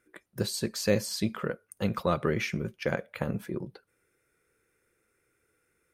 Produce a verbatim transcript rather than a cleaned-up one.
The Success Secret in collaboration with Jack Canfield.